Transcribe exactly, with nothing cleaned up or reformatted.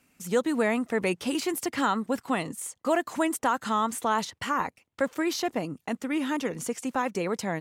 you'll be wearing for vacations to come with Quince. Go to quince.com slash pack for free shipping and three sixty-five day returns.